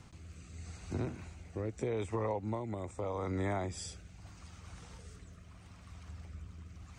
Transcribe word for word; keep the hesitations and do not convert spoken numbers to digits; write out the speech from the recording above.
Right there is where old Momo fell in the ice.